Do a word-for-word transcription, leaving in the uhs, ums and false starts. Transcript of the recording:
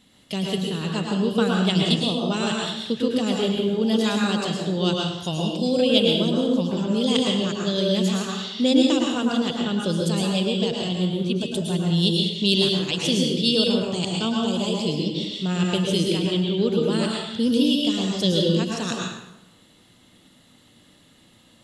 การศึกษากับคุณผู้ฟังอย่างที่บอกว่าทุกๆการเรียนรู้นะคะมาจากตัวของผู้เรียนหรือว่าลูกของเรานี่แหละเป็นหลักเลยนะคะเน้นตามความถนัดความสนใจในรูปแบบการเรียนรู้ที่ปัจจุบันนี้มีหลากหลายสื่อที่เราแตะต้องไปได้ถึงมาเป็นสื่อการเรียนรู้หรือว่าพื้นที่การเสริมทักษะ